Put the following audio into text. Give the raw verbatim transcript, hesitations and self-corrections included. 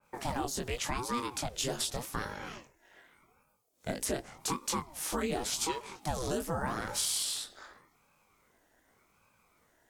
can also be translated to justify, uh, to, to, to free us, to deliver us.